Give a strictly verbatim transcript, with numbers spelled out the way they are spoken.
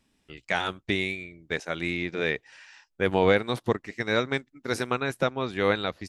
el camping, de salir, de, de movernos, porque generalmente entre semana estamos yo en la oficina